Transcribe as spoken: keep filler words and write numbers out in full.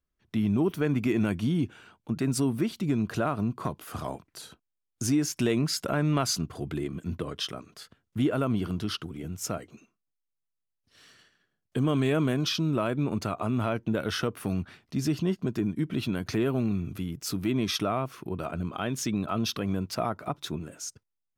die notwendige Energie und den so wichtigen klaren Kopf raubt. Sie ist längst ein Massenproblem in Deutschland, wie alarmierende Studien zeigen. Immer mehr Menschen leiden unter anhaltender Erschöpfung, die sich nicht mit den üblichen Erklärungen wie zu wenig Schlaf oder einem einzigen anstrengenden Tag abtun lässt.